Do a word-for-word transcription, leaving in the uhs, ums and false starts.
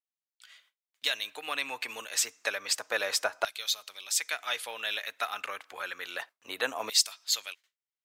Ja niin kuin moni muukin mun esittelemistä peleistä, tämäkin on saatavilla sekä iPhoneille että Android-puhelimille niiden omista sovelluksista.